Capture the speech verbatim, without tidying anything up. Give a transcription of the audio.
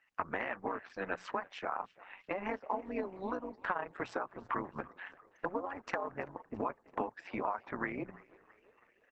A man works in a sweatshop and has only a little time for self-improvement. And will I tell him what books he ought to read?